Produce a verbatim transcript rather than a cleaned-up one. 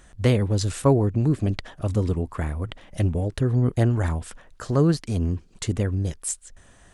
There was a forward movement of the little crowd, and Walter and Ralph closed in to their midst.